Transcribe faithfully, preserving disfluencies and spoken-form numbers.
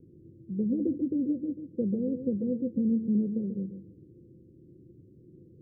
बहुत अच्छी तरीके से चबा चबा के खाना खाना चाहिए।